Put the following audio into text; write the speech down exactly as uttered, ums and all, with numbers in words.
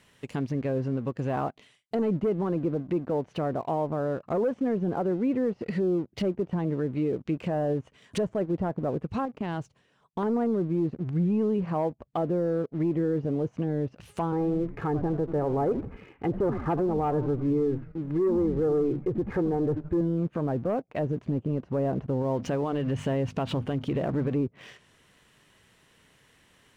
It comes and goes and the book is out. And I did want to give a big gold star to all of our, our listeners and other readers who take the time to review, because just like we talk about with the podcast, online reviews really help other readers and listeners find content that they'll like. And so having a lot of reviews really, really is a tremendous boon for my book as it's making its way out into the world. So I wanted to say a special thank you to everybody